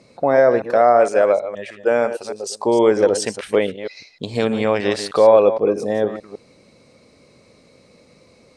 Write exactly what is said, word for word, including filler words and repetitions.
com ela em casa, ela me ajudando, fazendo as coisas, ela sempre foi em, em reuniões da escola, por exemplo.